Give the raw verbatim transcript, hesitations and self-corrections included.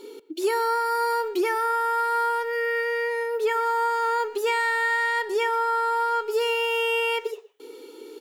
Bien, bien, bien, bien, bien, bien, bien.